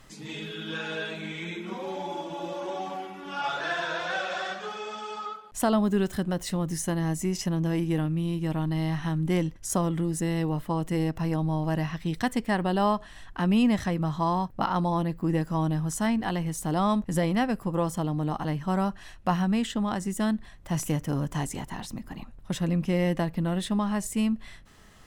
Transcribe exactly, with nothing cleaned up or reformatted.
سلام و درود خدمت شما دوستان عزیز، شنونده‌های گرامی، یاران همدل. سال روز وفات پیام آور حقیقت کربلا، امین خیمه ها و امان کودکان حسین علیه السلام، زینب کبری سلام الله علیها را به همه شما عزیزان تسلیت و تعزیت عرض می‌کنیم. خوشحالیم که در کنار شما هستیم.